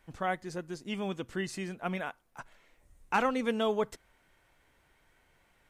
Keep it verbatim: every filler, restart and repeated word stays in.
practice at this, even with the preseason. I mean, I, I don't even know what. To